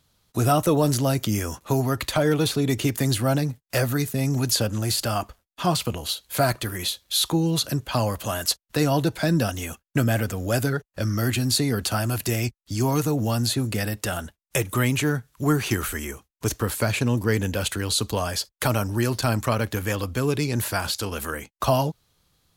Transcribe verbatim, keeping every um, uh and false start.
Without the ones like you, who work tirelessly to keep things running, everything would suddenly stop. Hospitals, factories, schools, and power plants, they all depend on you. No matter the weather, emergency, or time of day, you're the ones who get it done. At Grainger, we're here for you. With professional-grade industrial supplies, count on real-time product availability and fast delivery. Call